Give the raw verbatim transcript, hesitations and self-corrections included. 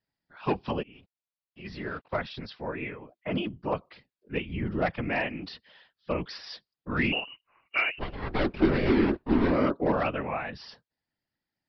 hopefully easier questions for you. Any book that you'd recommend folks read, or, or otherwise?